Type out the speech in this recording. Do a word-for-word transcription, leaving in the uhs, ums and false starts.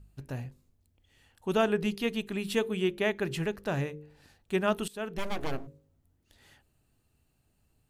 करता है। खुदा लदीकिया की कलीसिया को यह कहकर झिड़कता है कि ना तो सर्द है ना गर्म,